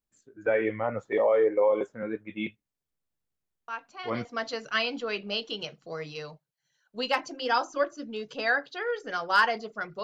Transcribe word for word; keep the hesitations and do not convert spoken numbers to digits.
زي مانوس اي اي اللي هو لسه نازل جديد. Black ten, as much as I enjoyed making it for you, we got to meet all sorts of new characters and a lot of different books.